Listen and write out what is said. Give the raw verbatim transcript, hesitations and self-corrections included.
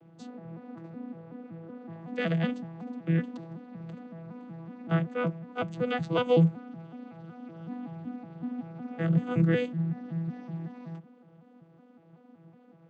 Back up, up to the next level. I'm hungry.